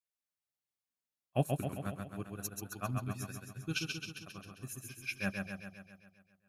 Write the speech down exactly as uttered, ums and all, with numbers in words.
Aufgenommen wurde das Programm durch seine irische und kabarettistische Schwerpunkte.